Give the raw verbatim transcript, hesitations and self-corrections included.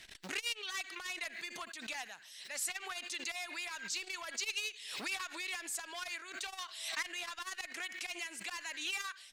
Bring like-minded people together. The same way today we have Jimmy Wajigi, we have William Samoei Ruto, and we have other great Kenyans gathered here.